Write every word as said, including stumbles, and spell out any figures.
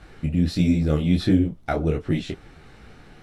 you do see these on YouTube, I would appreciate it.